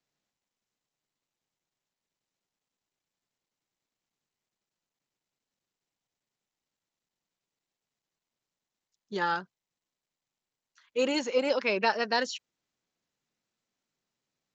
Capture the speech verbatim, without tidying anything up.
Yeah. It is it i okay, that that that is